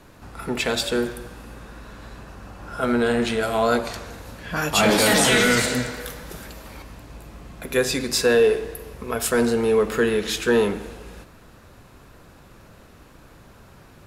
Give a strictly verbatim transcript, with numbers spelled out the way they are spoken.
I'm Chester. I'm an energy-aholic. Hi, Chester. I guess you could say my friends and me were pretty extreme.